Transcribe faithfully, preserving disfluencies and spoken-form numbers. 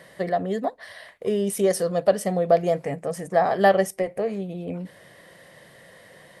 soy la misma. Y sí, eso me parece muy valiente, entonces la, la respeto y